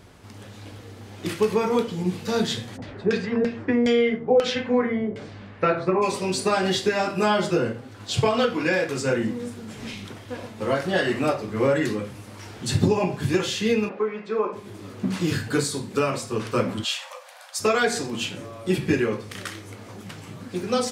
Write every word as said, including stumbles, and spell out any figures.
И в подворотне им так же твердили: пей, больше кури. Так взрослым станешь ты однажды, шпаной гуляя до зари. Родня Игнату говорила: диплом к вершинам поведет. Их государство так учило. Старайся лучше и вперед. Игнат